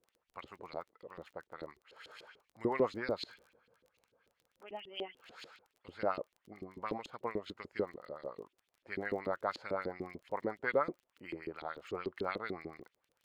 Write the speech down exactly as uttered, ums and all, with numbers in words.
Per suposat, los respectarem. Muy buenos días. Buenos días. O sea, vamos a poner una situación. Uh, tiene una casa en Formentera y la suele alquilar en,